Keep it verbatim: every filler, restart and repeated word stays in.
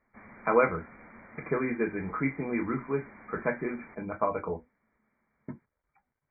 However, Achilles is increasingly ruthless, protective, and methodical.